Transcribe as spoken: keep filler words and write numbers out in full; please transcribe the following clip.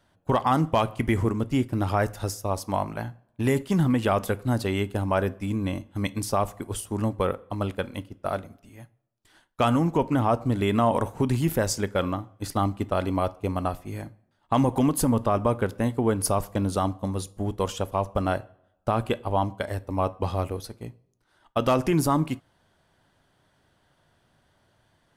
कुरान पाक की बेहुरमती एक नहायत हसास मामला है, लेकिन हमें याद रखना चाहिए कि हमारे दीन ने हमें इंसाफ के उसूलों पर अमल करने की तालीम दी है। कानून को अपने हाथ में लेना और ख़ुद ही फैसले करना इस्लाम की तालीमात के मनाफी है। हम हुकूमत से मुतालबा करते हैं कि वह इंसाफ के निज़ाम को मजबूत और शफाफ बनाए ताकि अवाम का एतमाद बहाल हो सके। अदालती निज़ाम की